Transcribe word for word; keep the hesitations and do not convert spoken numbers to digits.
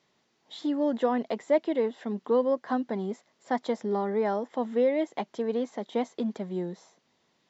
She will join executives from global companies such as L'Oreal for various activities such as interviews